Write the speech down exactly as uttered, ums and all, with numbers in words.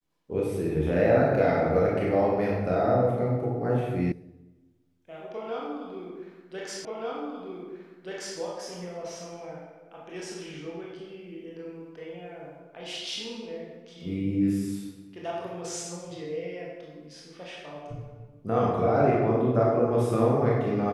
Ou seja, já era caro, agora que vai aumentar, vai ficar um pouco mais difícil. É, o problema do, do, do, X- o problema do, do Xbox em relação a, a preço de jogo é que ele não tem a, a Steam, né? Que, Isso. que dá promoção direto. Isso faz falta, né? Não, claro, e quando dá promoção aqui na